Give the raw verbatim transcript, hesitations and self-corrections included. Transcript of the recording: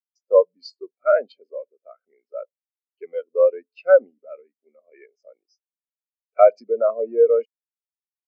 تا بیست و پنج هزار تا تخمین زد که مقدار کمی برای گونه‌های انسانی است. ترتیب نهایی ارائه